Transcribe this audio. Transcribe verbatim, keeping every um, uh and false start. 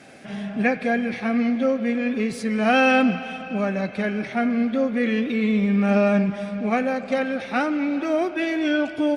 لك الحمد بالإسلام ولك الحمد بالإيمان ولك الحمد بالقرآن.